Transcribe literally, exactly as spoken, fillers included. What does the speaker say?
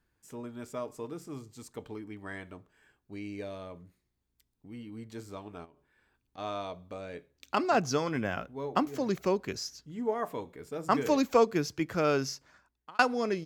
filling this out. So this is just completely random. We um we we just zone out. Uh, but I'm not zoning out. Well, I'm yeah. fully focused. You are focused. That's I'm good. fully focused because I want to